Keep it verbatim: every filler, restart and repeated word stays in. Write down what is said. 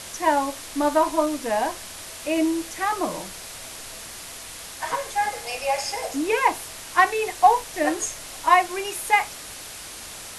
tell Mother Hulda in Tamil? I haven't tried it. Maybe I should. Yes. I mean, often I reset